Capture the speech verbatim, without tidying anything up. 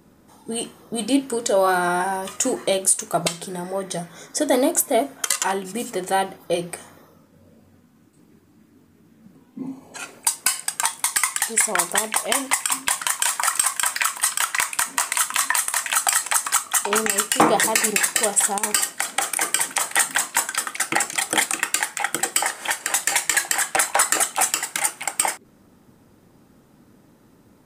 we we did put our two eggs tukabaki na moja. So the next step, I'll beat the third egg. This is our third egg. Unaipiga hadi inakuwa sawa.